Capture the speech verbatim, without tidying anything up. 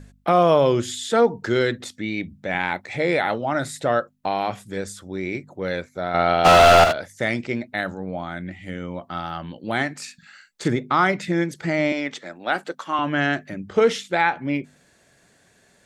Oh, so good to be back. Hey, I want to start off this week with uh, thanking everyone who um, went to the iTunes page and left a comment and pushed that me